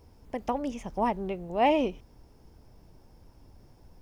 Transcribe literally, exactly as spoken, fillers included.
มันต้องมีสักวันหนึ่งเว้ย